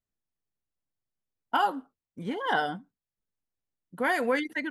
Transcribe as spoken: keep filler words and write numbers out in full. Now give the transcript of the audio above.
Oh, yeah. Great. Where are you thinking